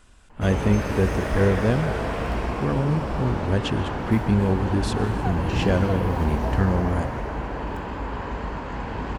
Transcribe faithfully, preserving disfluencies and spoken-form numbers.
I think that the pair of them were only poor wretches creeping over this earth in the shadow of an eternal wrath.